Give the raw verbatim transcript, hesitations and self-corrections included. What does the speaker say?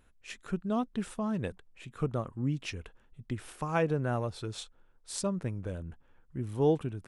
She could not define it. She could not reach it. It defied analysis. Something then revolted